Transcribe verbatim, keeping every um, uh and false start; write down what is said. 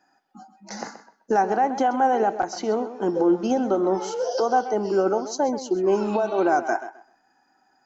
La gran llama de la pasión envolviéndonos toda temblorosa en su lengua dorada.